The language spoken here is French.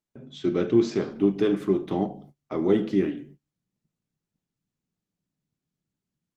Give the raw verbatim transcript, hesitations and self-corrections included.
Ce bateau sert d'hôtel flottant à Waikerie.